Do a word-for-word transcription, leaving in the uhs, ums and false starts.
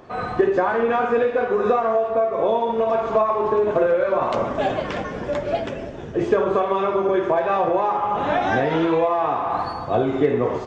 ये चार मीनार से लेकर गुलजार हाउस तक ओम नमः शिवाय बोलते खड़े हुए वहां पर। इससे मुसलमानों को कोई फायदा हुआ नहीं हुआ, बल्कि नुकसान।